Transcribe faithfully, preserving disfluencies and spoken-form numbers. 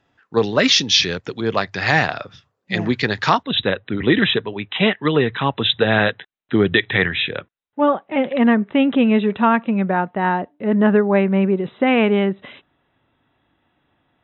relationship that we would like to have. And yeah. we can accomplish that through leadership, but we can't really accomplish that through a dictatorship. Well, and, and I'm thinking as you're talking about that, another way maybe to say it is,